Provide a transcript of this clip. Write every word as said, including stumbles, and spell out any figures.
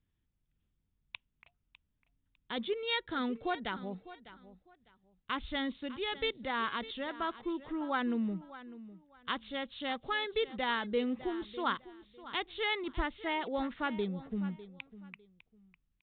Adwiniye kanko da hɔ. Ahyɛnsodeɛ bi da akyerɛba kurukuruwa no mu. Akyerɛkyerɛ kwan bi da benkum so a ɛkyerɛ nipa sɛ wɔmfa benkum.